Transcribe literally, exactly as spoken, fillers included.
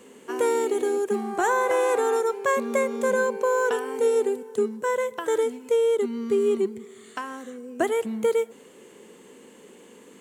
But it did it.